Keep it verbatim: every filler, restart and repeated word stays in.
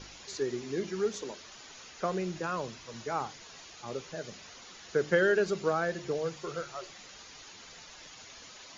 city, New Jerusalem, coming down from God out of heaven, prepared as a bride adorned for her husband.